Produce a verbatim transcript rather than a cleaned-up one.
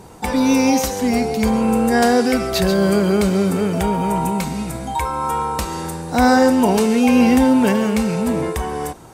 Be speaking out of turn. I'm only human.